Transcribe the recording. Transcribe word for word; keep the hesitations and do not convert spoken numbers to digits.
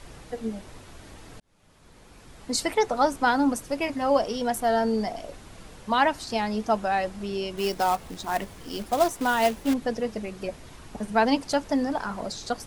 مش فكرة غصب عنهم، بس فكرة اللي هو ايه مثلا، معرفش يعني طبع بي- بيضعف، مش عارف ايه، خلاص ما عارفين فطرة الرجال. بس بعدين اكتشفت ان لا، هو الشخص